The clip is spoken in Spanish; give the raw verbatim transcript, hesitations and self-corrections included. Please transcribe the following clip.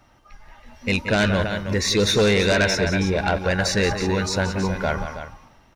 Elcano, deseoso de llegar a Sevilla, apenas se detuvo en Sanlúcar.